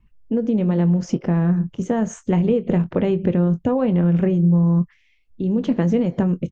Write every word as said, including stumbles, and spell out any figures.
No tiene mala música, quizás las letras por ahí, pero está bueno el ritmo. Y muchas canciones están,